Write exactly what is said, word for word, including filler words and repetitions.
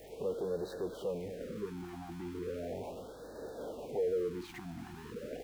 looking at a description, when maybe uh, where they were distributed.